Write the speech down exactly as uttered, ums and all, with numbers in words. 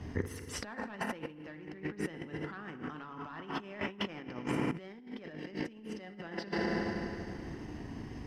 Start by saving thirty-three percent with Prime on all body care and candles. Then get a fifteen stem bunch of